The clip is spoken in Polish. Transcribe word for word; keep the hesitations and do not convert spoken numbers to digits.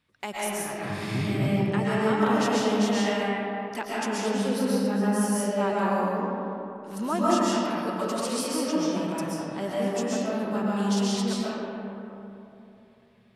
Ekstra. Ale mam wrażenie, że ta uczciwość związana z wagą w moim przypadku oczywiście jest różna bardzo, ale w moim przypadku była mniejsza niż to.